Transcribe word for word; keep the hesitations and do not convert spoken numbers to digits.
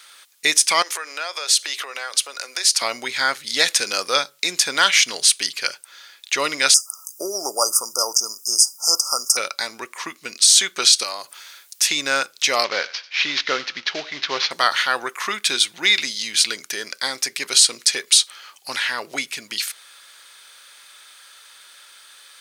It's time for another speaker announcement, and this time we have yet another international speaker. Joining us all the way from Belgium is headhunter and recruitment superstar Tina Jarvet. She's going to be talking to us about how recruiters really use LinkedIn and to give us some tips on how we can be